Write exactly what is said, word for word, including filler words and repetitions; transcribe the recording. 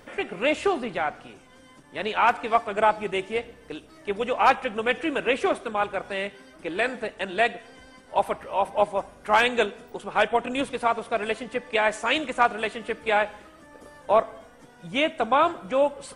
ratios इजाद की, यानी आज के वक्त अगर आप ये देखिए कि वो जो आज ट्रिग्नोमेट्री में रेशो इस्तेमाल करते हैं कि length and leg of of of triangle, उसमें हाइपोटेन्यूज के साथ उसका रिलेशनशिप क्या है, साइन के साथ रिलेशनशिप क्या है, और ये तमाम जो